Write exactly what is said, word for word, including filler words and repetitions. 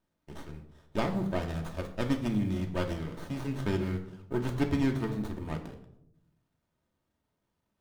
Yahoo Finance has everything you need, whether you're a seasoned trader or just dipping your toes into the market.